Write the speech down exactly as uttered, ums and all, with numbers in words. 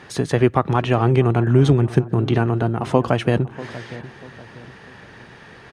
sehr, sehr viel pragmatischer rangehen und dann Lösungen finden und die dann und dann erfolgreich werden.